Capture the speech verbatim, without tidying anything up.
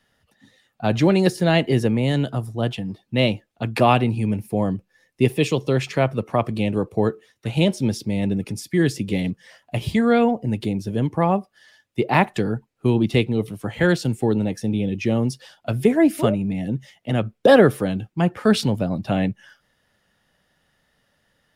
Uh, joining us tonight is a man of legend, nay, a god in human form, the official thirst trap of the Propaganda Report, the handsomest man in the conspiracy game, a hero in the games of improv, the actor who will be taking over for Harrison Ford in the next Indiana Jones, a very funny man, and a better friend, my personal Valentine.